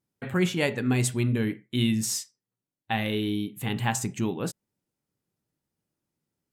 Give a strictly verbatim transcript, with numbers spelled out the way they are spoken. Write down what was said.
I appreciate that Mace Windu is a fantastic duelist.